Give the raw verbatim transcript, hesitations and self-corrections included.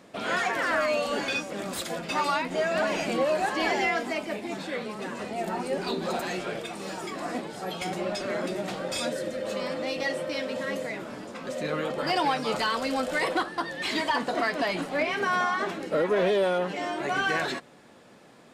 How are you doing? Stand there and take a picture, you guys. Now you gotta stand behind Grandma. We don't want you, Don. We want Grandma. You're not the birthday. Grandma! Over here.